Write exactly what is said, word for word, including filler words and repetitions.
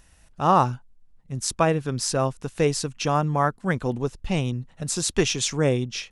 Ah! In spite of himself, the face of John Mark wrinkled with pain and suspicious rage.